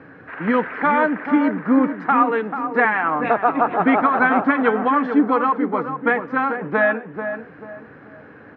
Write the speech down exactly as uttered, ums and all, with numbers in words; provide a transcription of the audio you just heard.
You can't keep good talent down. Because I'm telling you, once you got up, it was better than...